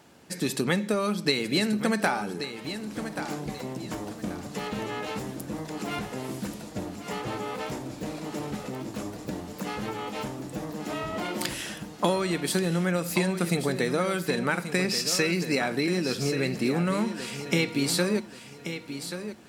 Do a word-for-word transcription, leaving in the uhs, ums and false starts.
Tus instrumentos de viento metal. De viento metal. De viento metal. Hoy episodio número ciento cincuenta y dos del martes seis de abril de dos mil veintiuno. Episodio... Episodio...